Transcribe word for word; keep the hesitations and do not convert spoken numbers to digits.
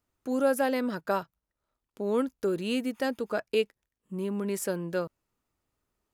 पुरो जालें म्हाका, पूण तरीय दितां तुका एक निमणी संद.